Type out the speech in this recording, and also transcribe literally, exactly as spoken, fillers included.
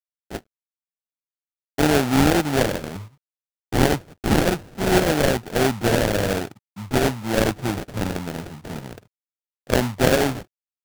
in a weird way. Let's, let's feel like Odell did like his time as a Jet. And does